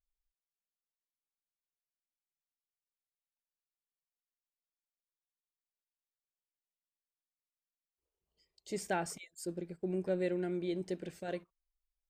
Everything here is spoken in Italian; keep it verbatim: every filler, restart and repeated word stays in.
Ci sta a senso, perché comunque avere un ambiente per fare